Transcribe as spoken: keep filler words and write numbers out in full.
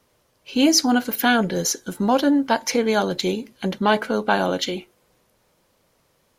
He is one of the founders of modern bacteriology and microbiology.